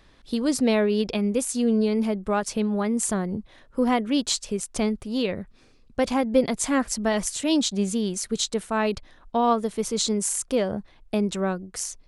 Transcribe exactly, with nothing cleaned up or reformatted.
He was married, and this union had brought him one son, who had reached his tenth year, but had been attacked by a strange disease which defied all the physician's skill and drugs.